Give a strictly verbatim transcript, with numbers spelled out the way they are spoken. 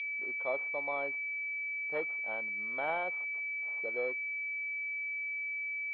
customize text and mask, select